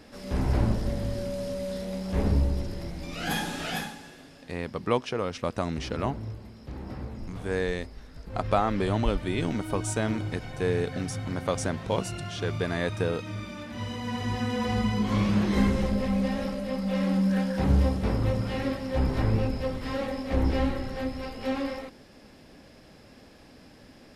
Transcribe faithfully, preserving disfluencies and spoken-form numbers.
בבלוג שלו יש לו אתר משלו, והפעם ביום רביעי הוא מפרסם, את, הוא מפרסם פוסט שבין היתר